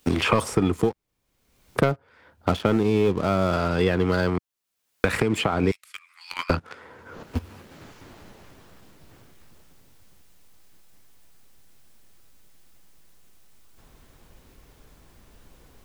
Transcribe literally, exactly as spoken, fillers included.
الشخص اللي فوق عشان ايه يبقى يعني ما يرخمش عليك في الموضوع ده.